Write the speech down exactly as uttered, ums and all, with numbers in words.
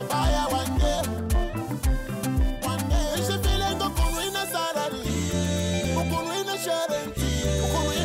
Fire one day, one day. She feeling go come in a salary, go come in a sharing.